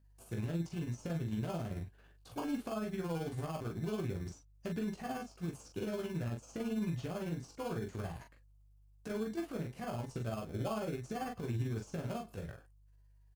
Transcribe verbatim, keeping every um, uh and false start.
In nineteen seventy-nine, twenty-five-year-old Robert Williams had been tasked with scaling that same giant storage rack. There were different accounts about why exactly he was sent up there.